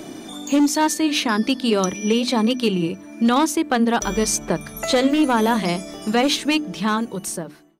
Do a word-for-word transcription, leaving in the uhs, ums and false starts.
हिंसा से शांति की ओर ले जाने के लिए नौ से पंद्रह अगस्त तक चलने वाला है वैश्विक ध्यान उत्सव।